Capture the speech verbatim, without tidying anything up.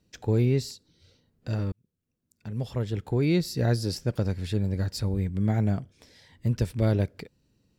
كويس. آه المخرج الكويس يعزز ثقتك في الشيء اللي انت قاعد تسويه. بمعنى انت في بالك